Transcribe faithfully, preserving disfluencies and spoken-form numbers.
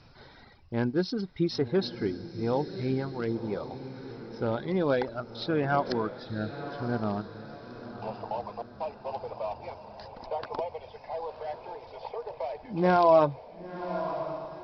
And this is a piece of history, the old A M radio. So anyway, I'll show you how it works here. Turn it on. Now, uh,